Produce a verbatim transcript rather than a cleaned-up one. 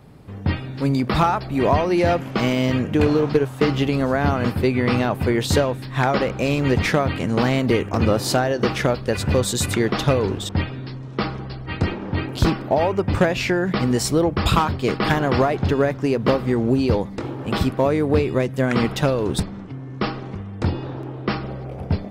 When you pop, you ollie up and do a little bit of fidgeting around and figuring out for yourself how to aim the truck and land it on the side of the truck that's closest to your toes. Keep all the pressure in this little pocket kind of right directly above your wheel and keep all your weight right there on your toes.